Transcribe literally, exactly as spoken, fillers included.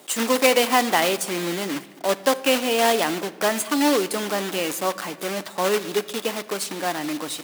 중국에 대한 나의 질문은 어떻게 해야 양국 간 상호 의존 관계에서 갈등을 덜 일으키게 할 것인가 라는 것이다.